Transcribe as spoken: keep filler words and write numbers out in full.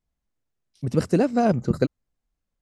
بتبقى اختلاف بقى، بتبقى اختلاف.